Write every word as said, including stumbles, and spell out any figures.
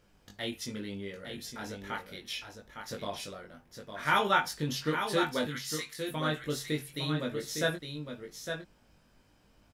eighty million euros as a package as a package to Barcelona. To Barcelona. How that's constructed, How that's whether constructed, it's five plus fifteen, whether it's seventeen, whether it's seven.